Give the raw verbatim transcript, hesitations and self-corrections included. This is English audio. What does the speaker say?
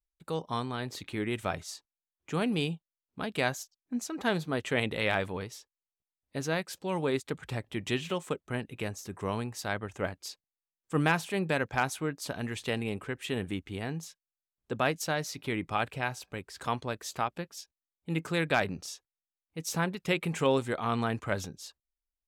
online security advice. Join me, my guests, and sometimes my trained A I voice, as I explore ways to protect your digital footprint against the growing cyber threats. From mastering better passwords to understanding encryption and V P Ns, the Bite-Sized Security Podcast breaks complex topics into clear guidance. It's time to take control of your online presence.